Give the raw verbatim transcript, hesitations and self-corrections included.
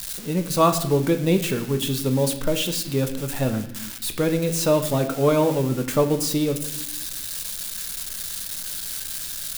inexhaustible good nature, which is the most precious gift of heaven, spreading itself like oil over the troubled sea of